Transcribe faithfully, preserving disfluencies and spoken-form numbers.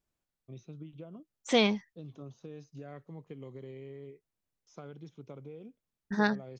protagonista es villano, Sí, entonces ya como que logré saber disfrutar de él, pero a ajá. la vez